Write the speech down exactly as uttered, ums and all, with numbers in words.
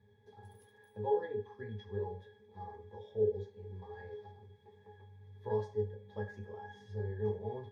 I've already pre-drilled um, the holes in my um, frosted plexiglass. So you're going to want